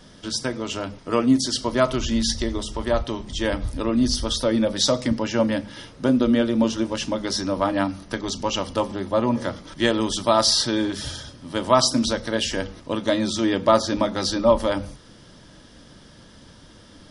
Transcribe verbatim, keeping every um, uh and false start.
Z tego, że rolnicy z powiatu żylińskiego, z powiatu, gdzie rolnictwo stoi na wysokim poziomie, będą mieli możliwość magazynowania tego zboża w dobrych warunkach. Wielu z Was we własnym zakresie organizuje bazy magazynowe.